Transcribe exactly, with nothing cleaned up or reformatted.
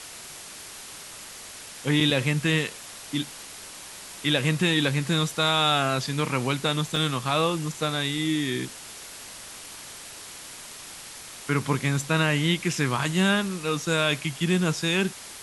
Oye, y la gente, y, y la gente, y la gente no está haciendo revuelta, no están enojados, no están ahí. Pero ¿por qué no están ahí? Que se vayan. O sea, ¿qué quieren hacer?